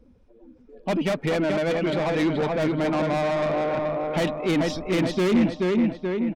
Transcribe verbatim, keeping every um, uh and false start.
Hadde ikke hatt P M, men jeg vet du så hadde jeg jo gått der som en annen helt en stund.